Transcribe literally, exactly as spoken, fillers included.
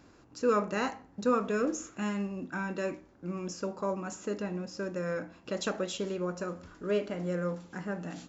two of that, two of those, and uh, the mm, so-called mustard and also the ketchup or chili bottle, red and yellow. I have that.